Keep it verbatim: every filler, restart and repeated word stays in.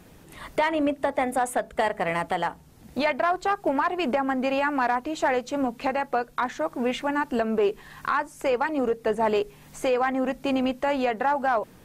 त्यानिमित्त त्यांचा सत्कार करण्यात आला। यड्रावच्या कुमार विद्या मंदिर या मराठी शाळेचे मुख्याध्यापक अशोक विश्वनाथ लंबे आज सेवानिवृत्त झाले। सेवानिवृत्तीनिमित्त यड्राव गाव